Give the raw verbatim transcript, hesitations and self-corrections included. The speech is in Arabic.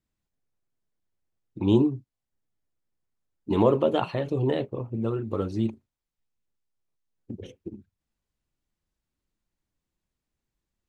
مين؟ نيمار بدأ حياته هناك أهو في الدوري البرازيلي.